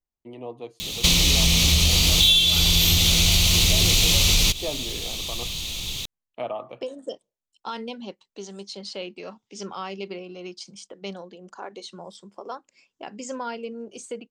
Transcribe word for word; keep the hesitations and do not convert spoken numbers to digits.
Zengin olacaksın ya da gelmiyor yani bana. Herhalde. Benim de annem hep bizim için şey diyor, bizim aile bireyleri için işte ben olayım, kardeşim olsun falan. Ya bizim ailenin istedik